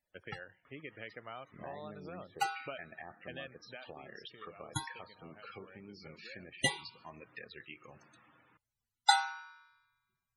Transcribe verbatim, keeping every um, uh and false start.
with here. He could take them out all on his own. But and aftermarket suppliers provide custom coatings and finishes on the Desert Eagle.